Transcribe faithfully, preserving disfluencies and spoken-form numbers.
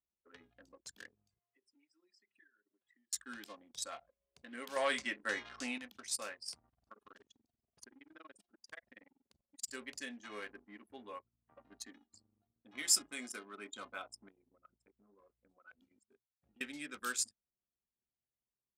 Great and looks great. It's easily secured with two screws on each side, and overall you get very clean and precise perforation. So even though it's protecting, you still get to enjoy the beautiful look of the tubes. And here's some things that really jump out to me when I'm taking a look and when I used it. Giving you the versatility